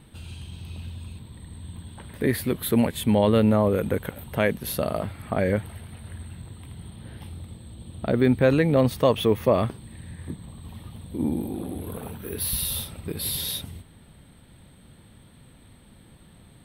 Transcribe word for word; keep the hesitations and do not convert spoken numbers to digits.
Place looks so much smaller now that the tide is uh, higher. I've been pedaling non-stop so far. Ooh, this, this.